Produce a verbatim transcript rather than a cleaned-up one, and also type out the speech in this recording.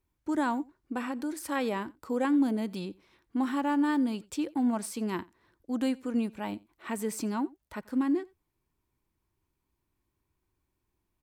पुराव, बाहादुर शाहया खौरां मोनो दि महाराणा नैथि अमर सिंहआ उदयपुरनिफ्राय हाजो सिङाव थाखोमानो